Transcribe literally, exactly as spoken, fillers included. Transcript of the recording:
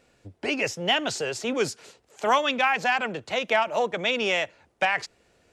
biggest nemesis. He was throwing guys at him to take out Hulkamania back.